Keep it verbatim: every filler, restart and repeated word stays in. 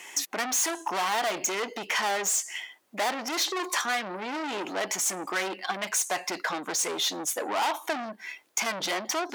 But I'm so glad I did, because that additional time really led to some great unexpected conversations that were often tangential,